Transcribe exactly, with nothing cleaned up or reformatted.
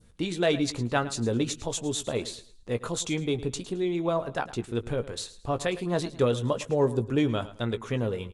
These ladies can dance in the least possible space, their costume being particularly well adapted for the purpose, partaking as it does much more of the bloomer than the crinoline.